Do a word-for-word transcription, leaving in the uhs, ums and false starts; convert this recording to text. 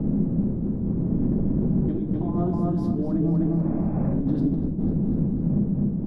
Can we pause this morning and just